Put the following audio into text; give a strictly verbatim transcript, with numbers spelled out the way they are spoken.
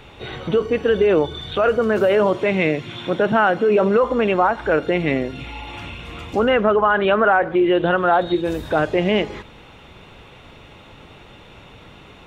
जो पितृदेव स्वर्ग में गए होते हैं वो तथा जो यमलोक में निवास करते हैं उन्हें भगवान यमराज जी जो धर्मराज जी कहते हैं